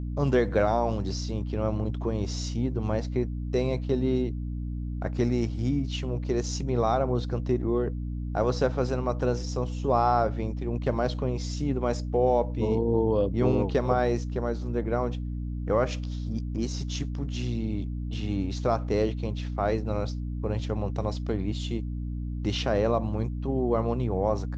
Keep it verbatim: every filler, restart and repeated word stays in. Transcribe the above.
underground, assim, que não é muito conhecido, mas que tem aquele, aquele ritmo que ele é similar à música anterior. Aí você vai fazendo uma transição suave entre um que é mais conhecido, mais pop, boa, e um boa, que é mais, que é mais underground. Eu acho que esse tipo de, de estratégia que a gente faz na nossa, quando a gente vai montar nossa playlist deixa ela muito harmoniosa, cara.